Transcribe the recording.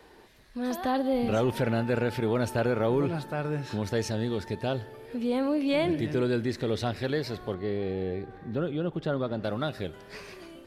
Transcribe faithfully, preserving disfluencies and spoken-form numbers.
Buenas tardes. Raúl Fernández, refri. Buenas tardes, Raúl. Buenas tardes. ¿Cómo estáis, amigos? ¿Qué tal? Bien, muy bien. El título del disco Los Ángeles es porque... Yo no, yo no he escuchado nunca cantar un ángel.